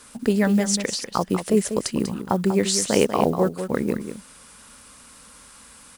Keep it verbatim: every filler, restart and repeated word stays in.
I'll be your mistress. I'll be faithful to you. I'll be your slave. I'll work for you.